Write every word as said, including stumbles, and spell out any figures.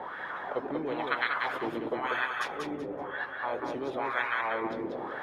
babibonye nkaho ari ugukomeye nta kibazo nkaho